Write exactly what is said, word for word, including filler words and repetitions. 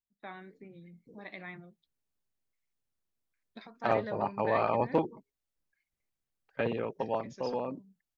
فهمتي ورق العنب، تحط عليه اه ليمون صراحة هو بقى هو كده. طب. ايوه طبعا شكرا. طبعا.